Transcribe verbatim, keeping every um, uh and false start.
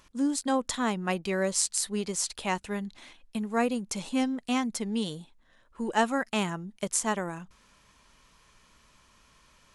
Lose no time, my dearest, sweetest Catherine, in writing to him and to me, whoever am, et cetera.